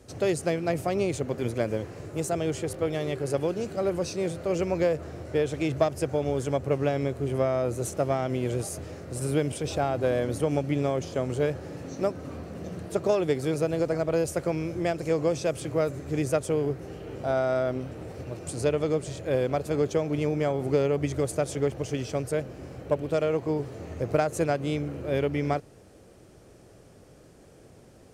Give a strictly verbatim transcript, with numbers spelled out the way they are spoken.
To jest naj, najfajniejsze pod tym względem. Nie same już się spełnianie jako zawodnik, ale właśnie że to, że mogę, wiesz, jakiejś babce pomóc, że ma problemy kuźwa, ze stawami, że z, ze złym przesiadem, złą mobilnością, że no cokolwiek związanego tak naprawdę z taką, miałem takiego gościa na przykład, kiedyś zaczął um, od zerowego e, martwego ciągu, nie umiał w ogóle robić go, starszy gość po sześćdziesiątce, po półtora roku pracy nad nim e, robi martwy